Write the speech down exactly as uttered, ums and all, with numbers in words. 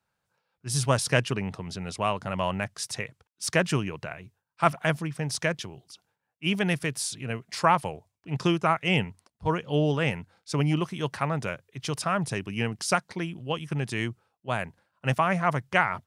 This is where scheduling comes in as well, kind of our next tip. Schedule your day. Have everything scheduled. Even if it's, you know, travel, include that in. Put it all in. So when you look at your calendar, it's your timetable. You know exactly what you're going to do when. And if I have a gap